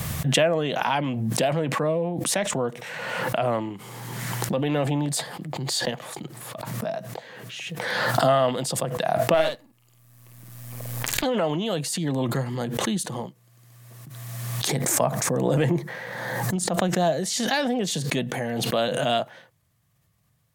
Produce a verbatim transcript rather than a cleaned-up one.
generally, I'm definitely pro sex work. Um, let me know if you need samples. Fuck that shit. Um, and stuff like that. But I don't know, when you like see your little girl, I'm like, please don't get fucked for a living and stuff like that. It's just, I think it's just good parents, but uh,